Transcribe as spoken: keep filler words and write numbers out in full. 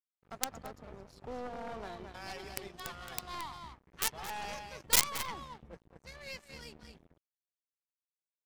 I'm about to go to a new school and... Alright, you leave time. I thought this was done! Seriously!